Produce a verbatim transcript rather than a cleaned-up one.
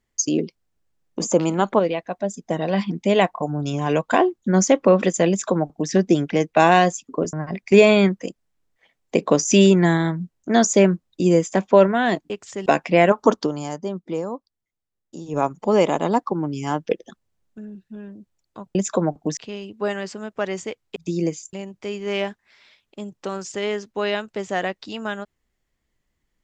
posible. Usted misma podría capacitar a la gente de la comunidad local. No sé, puede ofrecerles como cursos de inglés básicos al cliente, de cocina, no sé. Y de esta forma va a Excelente. crear oportunidades de empleo y va a empoderar a la comunidad, ¿verdad? Ujú. Les como cursos Ok, bueno, eso me parece útiles. excelente idea. Entonces voy a empezar aquí, mano.